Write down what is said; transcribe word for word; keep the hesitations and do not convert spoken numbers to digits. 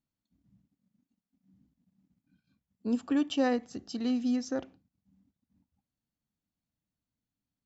не включается телевизор